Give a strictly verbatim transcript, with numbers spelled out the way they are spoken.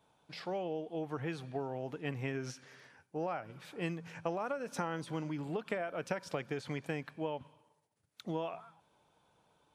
control over his world and his life. And a lot of the times when we look at a text like this and we think, well, well,